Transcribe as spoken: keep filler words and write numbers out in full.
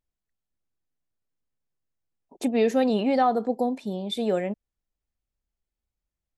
就比如说你遇到的不公平是有人